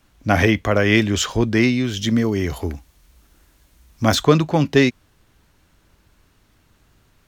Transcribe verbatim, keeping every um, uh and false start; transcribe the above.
Narrei para ele os rodeios de meu erro. Mas quando contei